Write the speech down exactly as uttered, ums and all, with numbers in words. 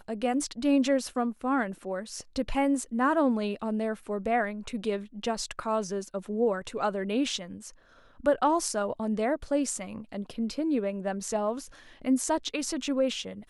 against dangers from foreign force depends not only on their forbearing to give just causes of war to other nations, but also on their placing and continuing themselves in such a situation